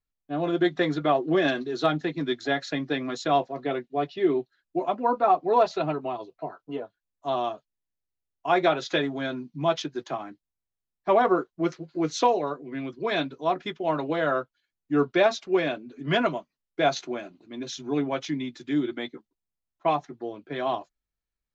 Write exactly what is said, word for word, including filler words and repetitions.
And one of the big things about wind is I'm thinking the exact same thing myself. I've got to, like you, we're, we're about, we're less than one hundred miles apart. Yeah. Uh, I got a steady wind much of the time. However, with, with solar, I mean, with wind, a lot of people aren't aware your best wind, minimum best wind. I mean, this is really what you need to do to make it profitable and pay off.